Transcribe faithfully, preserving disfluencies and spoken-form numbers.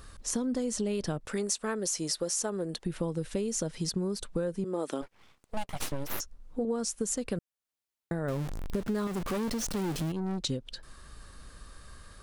Some days later, Prince Ramesses was summoned before the face of his most worthy mother, Lapithis, who was the second pharaoh, but now the greatest lady in Egypt.